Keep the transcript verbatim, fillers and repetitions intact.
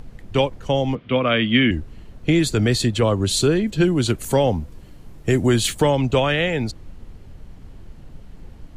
dot com dot a u. Here's the message I received. Who was it from? It was from Diane.